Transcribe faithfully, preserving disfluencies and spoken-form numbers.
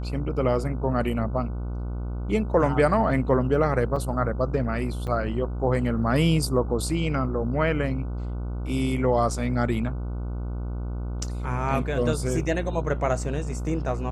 siempre te la hacen con harina pan. Y en Colombia no, en Colombia las arepas son arepas de maíz, o sea, ellos cogen el maíz, lo cocinan, lo muelen y lo hacen harina. Ah, ok, entonces, entonces sí tiene como preparaciones distintas, ¿no?